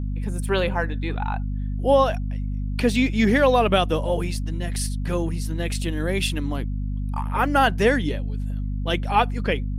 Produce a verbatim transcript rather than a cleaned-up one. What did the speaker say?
because it's really hard to do that. Well, because you, you hear a lot about the, oh, he's the next GOAT, he's the next generation. I'm like, I'm not there yet with him. Like, I, okay,